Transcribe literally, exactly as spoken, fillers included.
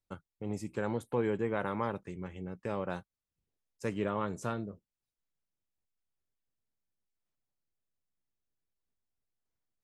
Ah, y ni siquiera hemos podido llegar a Marte. Imagínate ahora seguir avanzando.